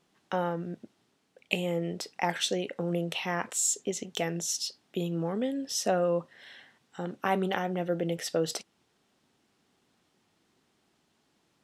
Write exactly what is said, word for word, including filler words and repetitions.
um, and actually owning cats is against being Mormon. So, um, I mean, I've never been exposed to